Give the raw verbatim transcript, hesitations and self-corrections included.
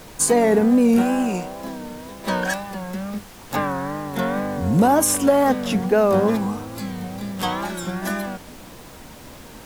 Say to me, must let you go.